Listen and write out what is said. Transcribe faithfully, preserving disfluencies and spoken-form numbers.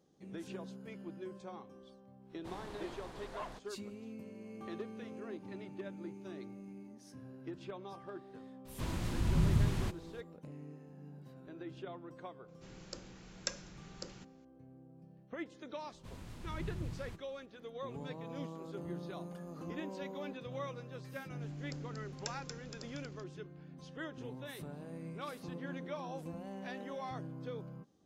They shall speak with new tongues. In my name they shall take up serpents. And if they drink any deadly thing, it shall not hurt them. They shall lay hands on the sick, and they shall recover. Preach the gospel. Now, he didn't say go into the world and make a nuisance of yourself. He didn't say go into the world and just stand on a street corner and blather into the universe of spiritual things. No, he said you're to go, and you are to